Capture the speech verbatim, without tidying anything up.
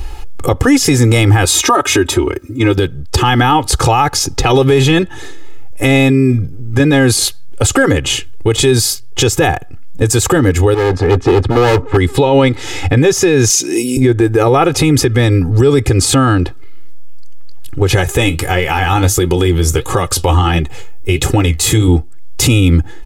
a preseason game has structure to it. You know, the timeouts, clocks, television, and then there's a scrimmage, which is just that. It's a scrimmage where it's it's, it's more free flowing, and this is you know, the, a lot of teams have been really concerned, which I think I, I honestly believe is the crux behind a twenty-two team